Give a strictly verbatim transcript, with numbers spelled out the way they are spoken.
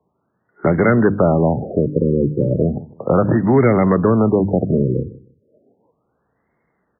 La grande pala sopra l'altare raffigura la Madonna del Carmelo.